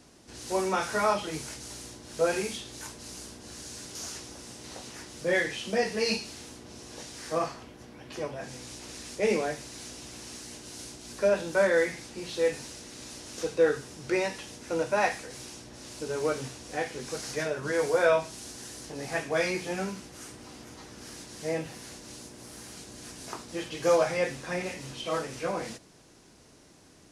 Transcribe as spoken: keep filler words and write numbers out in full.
one of my Crosley buddies, Barry Smedley. Oh, I killed that name. Anyway, Cousin Barry, he said that they're bent from the factory, so they wasn't actually put together real well, and they had waves in them. And just to go ahead and paint it and start enjoying it.